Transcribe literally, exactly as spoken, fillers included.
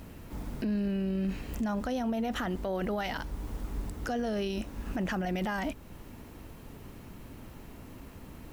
อืมน้องก็ยังไม่ได้ผ่านโปรด้วยอ่ะก็เลยมันทำอะไรไม่ได้